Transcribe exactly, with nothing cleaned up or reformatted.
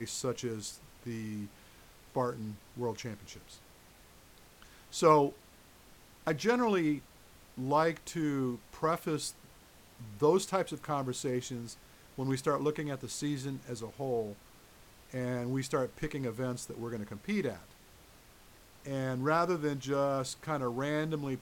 such as the Spartan World Championships. So I generally like to preface those types of conversations when we start looking at the season as a whole and we start picking events that we're going to compete at. And rather than just kind of randomly